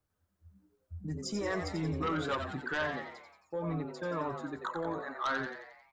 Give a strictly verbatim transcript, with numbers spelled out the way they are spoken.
The T M T rose up to granite, forming a tunnel to the coal and iron.